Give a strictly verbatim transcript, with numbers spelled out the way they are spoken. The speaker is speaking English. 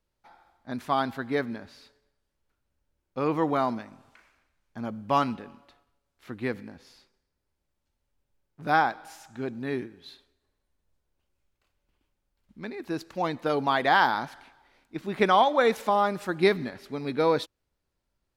and find forgiveness. Overwhelming and abundant forgiveness. That's good news. Many at this point, though, might ask if we can always find forgiveness when we go astray.